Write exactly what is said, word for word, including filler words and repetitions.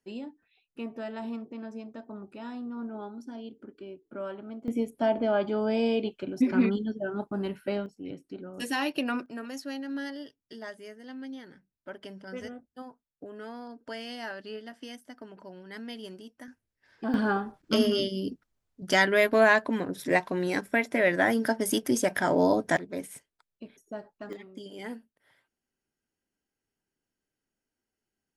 día, que entonces la gente no sienta como que, ay, no, no vamos a ir porque probablemente si es tarde va a llover y que los Ujú. caminos se van a poner feos y esto y lo Usted otro. sabe que no no me suena mal las diez de la mañana, porque entonces Pero, uno uno puede abrir la fiesta como con una meriendita, ajá, ujú, eh, ya luego da como la comida fuerte, ¿verdad? Y un cafecito y se acabó tal vez la exactamente. actividad.